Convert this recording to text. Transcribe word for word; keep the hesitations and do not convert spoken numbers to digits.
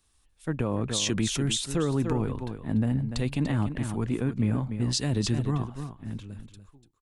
For dogs should be first thoroughly boiled and then taken out before the oatmeal is added to the broth and left to cool.